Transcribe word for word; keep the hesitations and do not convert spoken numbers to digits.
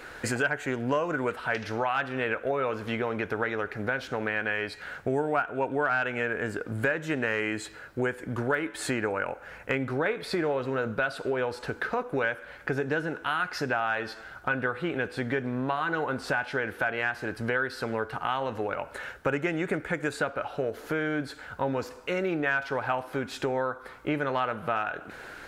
This is actually loaded with hydrogenated oils if you go and get the regular conventional mayonnaise. What we're, what we're adding in is Vegenaise with grapeseed oil. And grapeseed oil is one of the best oils to cook with because it doesn't oxidize under heat, and it's a good monounsaturated fatty acid. It's very similar to olive oil. But again, you can pick this up at Whole Foods, almost any natural health food store, even a lot of uh,